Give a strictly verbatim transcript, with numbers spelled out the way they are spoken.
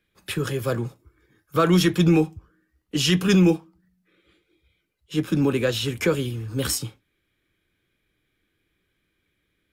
Purée, Valou. Valou, j'ai plus de mots. J'ai plus de mots. J'ai plus de mots, les gars. J'ai le cœur et... Merci.